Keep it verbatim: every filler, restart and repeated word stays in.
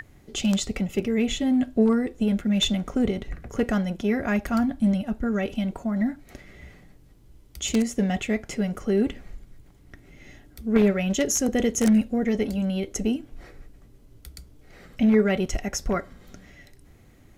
To change the configuration or the information included, click on the gear icon in the upper right-hand corner, choose the metric to include, rearrange it so that it's in the order that you need it to be, and you're ready to export.